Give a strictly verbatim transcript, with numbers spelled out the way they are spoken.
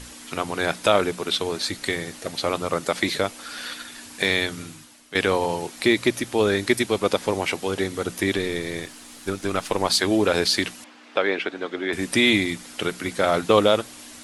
es una moneda estable, por eso vos decís que estamos hablando de renta fija. Em, pero, ¿qué, qué tipo de, ¿en qué tipo de plataforma yo podría invertir eh, de, de una forma segura? Es decir, está bien, yo entiendo que el U S D T replica al dólar,